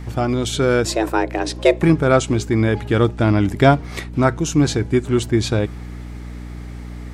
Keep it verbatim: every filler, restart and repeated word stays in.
Προφανώς, και πριν περάσουμε στην επικαιρότητα αναλυτικά, να ακούσουμε σε τίτλους της